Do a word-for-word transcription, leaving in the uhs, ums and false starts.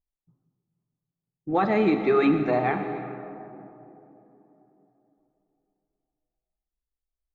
What are you doing there?